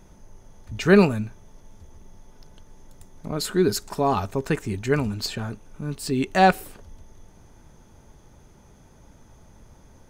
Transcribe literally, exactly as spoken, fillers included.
Adrenaline. Oh, screw this cloth. I'll take the adrenaline shot. Let's see. F.